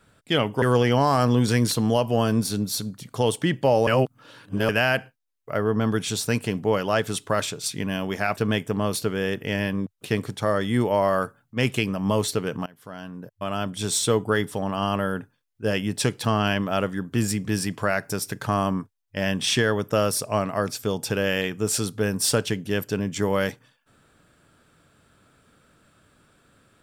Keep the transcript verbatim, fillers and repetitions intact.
you know, early on, losing some loved ones and some close people, you know, you know that I remember just thinking, boy, life is precious. You know, we have to make the most of it. And Ken Kotaro, you are making the most of it, my friend. And I'm just so grateful and honored that you took time out of your busy, busy practice to come and share with us on Artsville today. This has been such a gift and a joy.